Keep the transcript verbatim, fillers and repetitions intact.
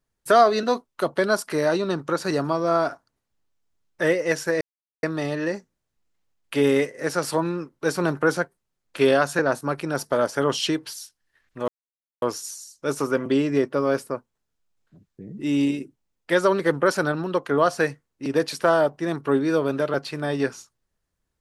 Estaba viendo que apenas que hay una empresa llamada E S M L, que esas son, es una empresa que hace las máquinas para hacer los chips, los, estos de Nvidia y todo esto. ¿Sí? Y que es la única empresa en el mundo que lo hace. Y de hecho está, tienen prohibido venderla a China a ellos.